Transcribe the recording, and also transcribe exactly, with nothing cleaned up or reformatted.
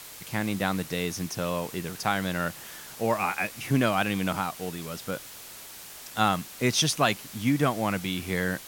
counting down the days until either retirement or, or uh, who knows, I don't even know how old he was, but um, it's just like, you don't want to be here.